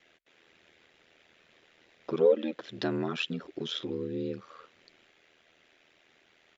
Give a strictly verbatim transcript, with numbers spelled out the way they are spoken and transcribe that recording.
кролик в домашних условиях